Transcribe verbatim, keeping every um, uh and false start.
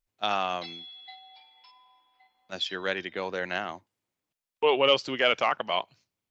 Um, unless you're ready to go there now. Well, what else do we got to talk about?